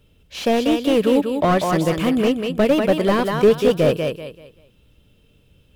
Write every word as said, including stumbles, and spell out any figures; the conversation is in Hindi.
शैली के रूप और संगठन में बड़े बदलाव देखे गए।